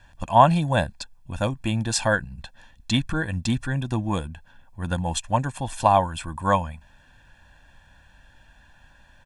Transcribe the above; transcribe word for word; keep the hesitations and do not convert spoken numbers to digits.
But on he went, without being disheartened, deeper and deeper into the wood, where the most wonderful flowers were growing.